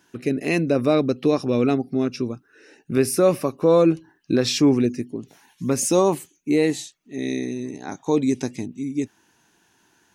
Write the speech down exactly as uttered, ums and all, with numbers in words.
כן, אין דבר בטוח בעולם כמו התשובה. וסוף הכל לשוב לתיקון. בסוף יש, אה, הכל יתקן.